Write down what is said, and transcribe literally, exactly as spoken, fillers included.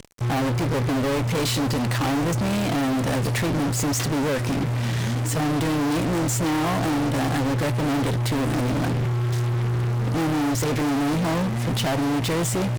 Uh, the people have been very patient and kind with me, and uh, the treatment seems to be working. So I'm doing maintenance now, and uh, I would recommend it to anyone. My name is Adrienne Mayho from Chatham, New Jersey.